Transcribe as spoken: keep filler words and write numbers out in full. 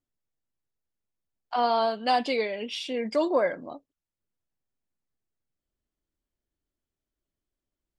呃，那这个人是中国人吗？